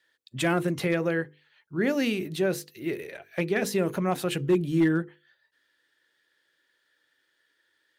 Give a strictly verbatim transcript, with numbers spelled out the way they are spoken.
Jonathan Taylor, really just, I guess, you know, coming off such a big year,